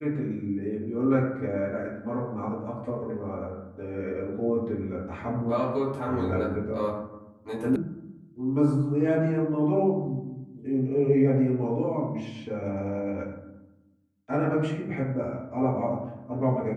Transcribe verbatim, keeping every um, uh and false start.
اللي بيقول لك آه، لا اتمرن عدد اكتر، آه، قوة التحمل. اه، قوة التحمل لو ده، كده اه، ان انت ت- بس يعني الموضوع يعني الموضوع مش آه، انا بمشي بحب العب اربع